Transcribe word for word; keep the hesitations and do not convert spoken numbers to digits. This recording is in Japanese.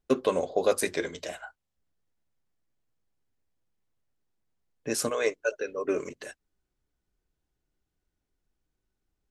ちょっとの穂がついてるみたいな。で、その上に立って乗るみたいな。